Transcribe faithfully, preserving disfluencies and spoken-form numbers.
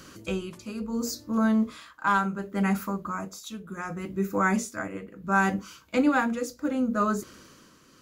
a tablespoon, um, but then I forgot to grab it before I started. But anyway, I'm just putting those